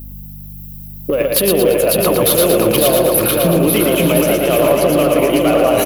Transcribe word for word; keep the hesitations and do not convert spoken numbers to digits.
对，这个我也赞同，所以我们就要目的地去买彩票，然后中到这个一百万。